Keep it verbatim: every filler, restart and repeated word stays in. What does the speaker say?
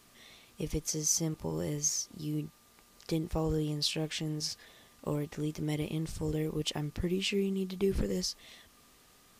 If it's as simple as you didn't follow the instructions or delete the meta in folder, which I'm pretty sure you need to do for this,